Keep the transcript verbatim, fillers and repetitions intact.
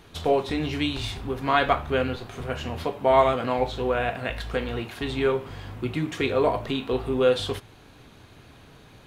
sports injuries. With my background as a professional footballer and also uh, an ex-Premier League physio, we do treat a lot of people who are suffering